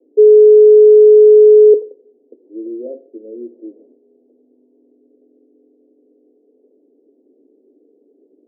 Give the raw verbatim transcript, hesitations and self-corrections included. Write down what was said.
Деревяшки на ютуб.